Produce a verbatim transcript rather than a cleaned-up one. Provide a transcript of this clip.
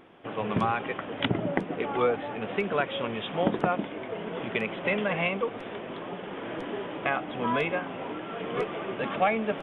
On the market, it works in a single action on your small stuff. You can extend the handle out to a metre. The claim to